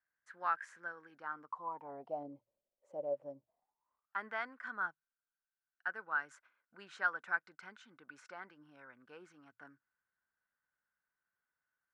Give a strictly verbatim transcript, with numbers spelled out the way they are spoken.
To walk slowly down the corridor again, said Evelyn, and then come up. Otherwise, we shall attract attention to be standing here and gazing at them.